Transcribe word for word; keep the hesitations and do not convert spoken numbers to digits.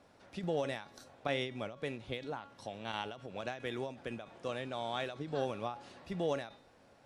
พี่โบเนี่ยไปเหมือนว่าเป็นเฮดหลักของงานแล้วผมก็ได้ไปร่วมเป็นแบบตัวน้อยๆแล้วพี่โบเหมือนว่าพี่โบเนี่ย